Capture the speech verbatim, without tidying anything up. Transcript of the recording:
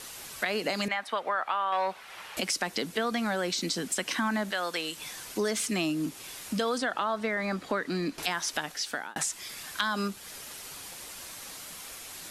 right? I mean, that's what we're all expected. Building relationships, accountability, listening, those are all very important aspects for us. Um,